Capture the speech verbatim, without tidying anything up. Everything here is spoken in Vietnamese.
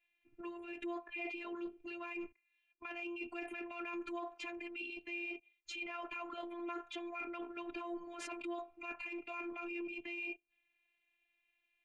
Lôi thuốc nghe thiếu lực lưu anh, ban hành nghị quyết về bảo đảm thuốc trang thiết bị y tế, chỉ đạo tháo gỡ vướng mắc trong hoạt động đấu thầu mua sắm thuốc và thanh toán bảo hiểm y tế.